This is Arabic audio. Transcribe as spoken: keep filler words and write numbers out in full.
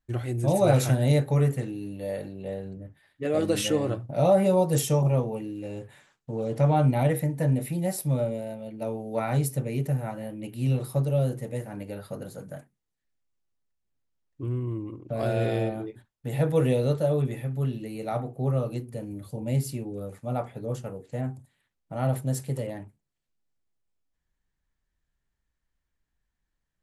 يروح ينزل هو عشان سباحة. هي كرة ال ال ال دي اللي واخدة ال الشهرة. اه هي واخدة الشهرة وال وطبعا عارف انت ان في ناس ما لو عايز تبيتها على النجيلة الخضراء تبيت على النجيلة الخضراء صدقني. امم ف آه، بيحبوا الرياضات قوي، بيحبوا اللي يلعبوا كورة جدا خماسي وفي ملعب حداشر وبتاع. انا اعرف ناس كده يعني.